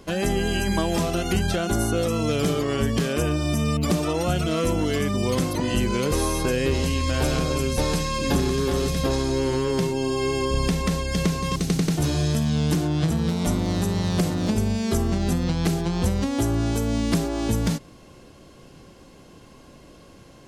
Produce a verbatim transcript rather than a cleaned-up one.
Fame, I wanna be chancellor again, although I know it won't be the same as